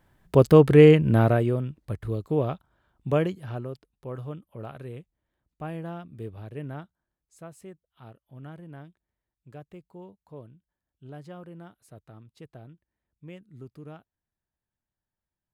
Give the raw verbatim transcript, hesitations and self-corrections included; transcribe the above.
ᱯᱚᱛᱚᱵᱨᱮ ᱱᱟᱨᱟᱭᱚᱱ ᱯᱟᱹᱴᱷᱩᱣᱟᱹ ᱠᱚᱣᱟᱜ ᱵᱟᱹᱲᱤᱡ ᱦᱟᱞᱚᱛ ᱯᱚᱲᱦᱚᱱ ᱚᱲᱟᱜ ᱨᱮ ᱯᱟᱭᱲᱟ ᱵᱮᱵᱷᱟᱨ ᱨᱮᱱᱟᱜ ᱥᱟᱥᱮᱛ ᱟᱨ ᱚᱱᱟ ᱨᱮᱱᱟᱜ ᱜᱟᱛᱮᱠᱚ ᱠᱷᱚᱱ ᱞᱟᱡᱟᱣ ᱨᱮᱱᱟᱜ ᱥᱟᱛᱟᱢ ᱪᱮᱛᱟᱱ ᱢᱮᱫ ᱞᱩᱛᱩᱨᱟᱜ